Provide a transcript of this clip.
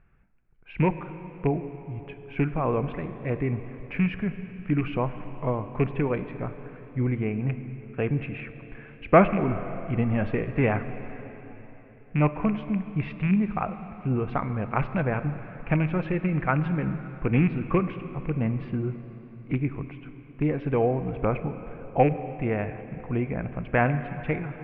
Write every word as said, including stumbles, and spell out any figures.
Smuk bog i et sølvfarvet omslag af den tyske filosof og kunstteoretiker Juliane Repentisch. Spørgsmålet i den her serie, det er: når kunsten i stigende grad flyder sammen med resten af verden, kan man så sætte en grænse mellem på den ene side kunst og på den anden side ikke kunst? Det er altså det overordnede spørgsmål, og det er kollegaerne fra Sperling, som taler